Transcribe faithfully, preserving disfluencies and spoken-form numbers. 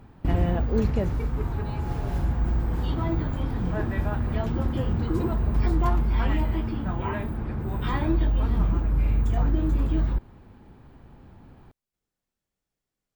آه قول كده.